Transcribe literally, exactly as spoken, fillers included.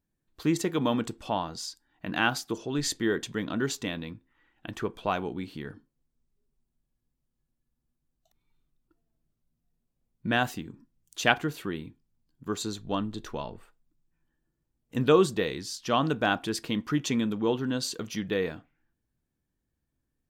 Please take a moment to pause and ask the Holy Spirit to bring understanding and to apply what we hear. Matthew chapter three, verses one to twelve. In those days, John the Baptist came preaching in the wilderness of Judea